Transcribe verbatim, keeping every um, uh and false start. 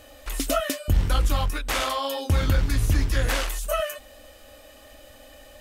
Now drop it down and let me see your hips.